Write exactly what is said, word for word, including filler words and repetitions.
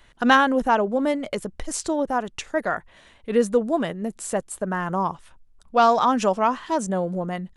A man without a woman is a pistol without a trigger. It is the woman that sets the man off. Well, Enjolras has no woman.